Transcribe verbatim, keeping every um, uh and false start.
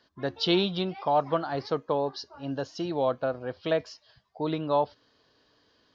The change in carbon isotopes in the seawater reflects cooling of